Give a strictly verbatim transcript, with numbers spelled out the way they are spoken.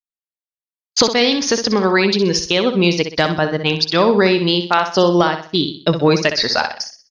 Solfaing system of arranging the scale of music done by the names do, re, mi, fa, sol, la, ti, a voice exercise.